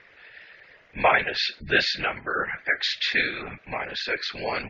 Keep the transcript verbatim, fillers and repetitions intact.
minus this number, x two minus x one,